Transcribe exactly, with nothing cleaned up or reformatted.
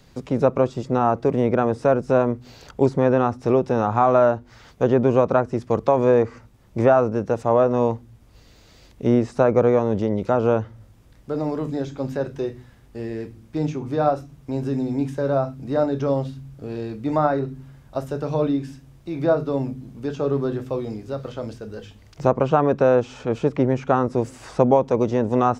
Wszystkich zaprosić na turniej Gramy Sercem, ósmego jedenastego luty na halę. Będzie dużo atrakcji sportowych, gwiazdy T V N-u i z całego rejonu dziennikarze. Będą również koncerty y, pięciu gwiazd, między innymi Mixera, Diany Jones, y, B-Mile, Ascetoholics i gwiazdą wieczoru będzie V-Unit. Zapraszamy serdecznie. Zapraszamy też wszystkich mieszkańców w sobotę o godzinie dwunastej.